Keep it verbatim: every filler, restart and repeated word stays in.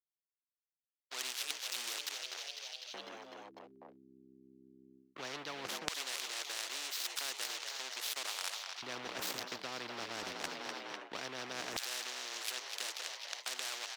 وعند وصولنا إلى باريس قادني الحوت بسرعة إلى مؤسسة دار المغاربة، وأنا ما أزال مجدد على